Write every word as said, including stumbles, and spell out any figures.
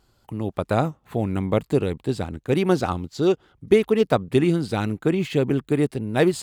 نوٚو پتاہ، phone number تہٕ رٲبطہٕ زانٛکٲری منٛز آمٕژ بییٚہِ کُنہِ تبدیلی ہٕنٛز زانٛکٲری شٲمِل کٔرِتھ نَوِ